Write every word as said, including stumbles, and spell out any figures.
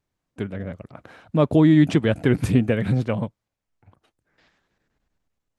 てるだけだから。まあこういう YouTube やってるっていうみたいな感じの。